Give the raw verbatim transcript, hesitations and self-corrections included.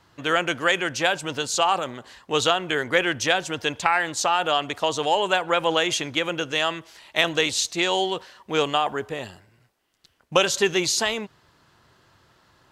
They're under greater judgment than Sodom was under, and greater judgment than Tyre and Sidon because of all of that revelation given to them, and they still will not repent. But it's to these same